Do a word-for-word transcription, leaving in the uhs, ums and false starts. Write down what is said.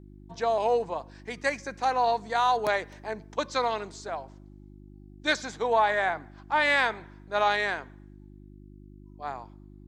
Jehovah. He takes the title of Yahweh and puts it on himself. This is who I am. I am that I am. Wow.